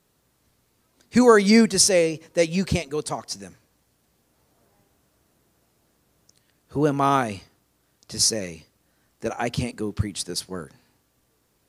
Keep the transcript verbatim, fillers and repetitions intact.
Who are you to say that you can't go talk to them? Who am I to say that I can't go preach this word?